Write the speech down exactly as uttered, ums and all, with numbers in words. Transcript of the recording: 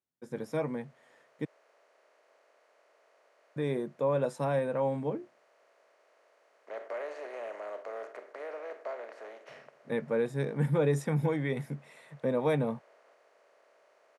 estresarme. ¿Qué de toda la saga de Dragon Ball? Me parece bien, hermano, pero el que pierde paga el ceviche. Me parece, me parece muy bien. Pero bueno,